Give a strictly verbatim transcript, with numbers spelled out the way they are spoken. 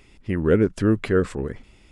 He read it through carefully.